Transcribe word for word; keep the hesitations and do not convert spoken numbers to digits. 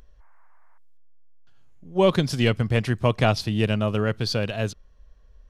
Welcome to the Open Pantry podcast for yet another episode. As